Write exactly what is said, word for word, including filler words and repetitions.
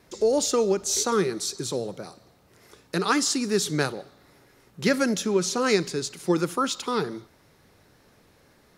Also what science is all about. And I see this medal given to a scientist for the first time